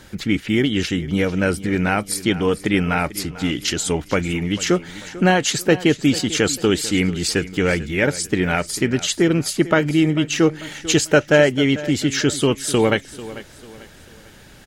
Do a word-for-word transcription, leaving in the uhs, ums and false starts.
В эфир ежедневно с двенадцати до тринадцати часов по Гринвичу на частоте тысяча сто семьдесят килогерц с тринадцати до четырнадцати по Гринвичу, частота девять тысяч шестьсот сорок.